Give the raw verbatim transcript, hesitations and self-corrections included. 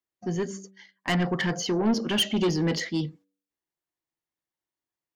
besitzt eine Rotations- oder Spiegelsymmetrie.